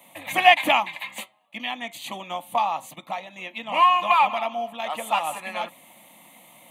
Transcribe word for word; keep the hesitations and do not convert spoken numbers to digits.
Selector, give me a next show now fast because your name, you know, don't nobody move like your last.